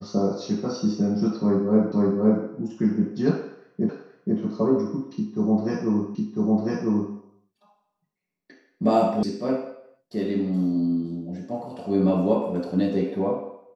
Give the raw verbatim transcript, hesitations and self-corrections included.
Ça, je sais pas si c'est un jeu de travail de rêve travail de rêve ou ce que je vais te dire et et ton travail du coup qui te rendrait heureux qui te rendrait heureux. Bah, pour je sais pas quel est mon j'ai pas encore trouvé ma voie pour être honnête avec toi.